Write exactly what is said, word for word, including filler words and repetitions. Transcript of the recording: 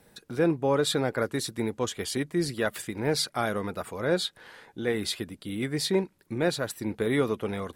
δεν μπόρεσε να κρατήσει την υπόσχεσή της για φθηνές αερομεταφορές, λέει η σχετική είδηση, μέσα στην περίοδο των εορτών